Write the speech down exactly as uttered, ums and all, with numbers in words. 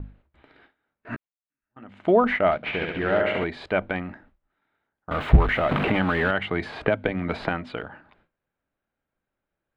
On a four-shot chip, you're actually stepping, or a four-shot camera, you're actually stepping the sensor.